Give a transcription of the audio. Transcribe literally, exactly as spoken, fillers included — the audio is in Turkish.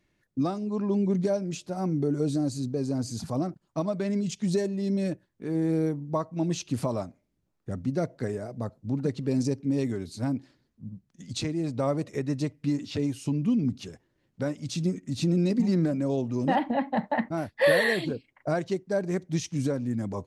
Langur lungur gelmiş, tamam, böyle özensiz bezensiz falan, ama benim iç güzelliğimi e, bakmamış ki falan. Ya bir dakika ya, bak buradaki benzetmeye göre sen içeriye davet edecek bir şey sundun mu ki? Ben içinin, içinin ne bileyim ben ne olduğunu. Ha, derler ki erkekler de hep dış güzelliğine bak.